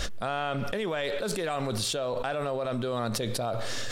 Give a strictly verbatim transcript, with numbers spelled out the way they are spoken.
Um, anyway, let's get on with the show. I don't know what I'm doing on TikTok.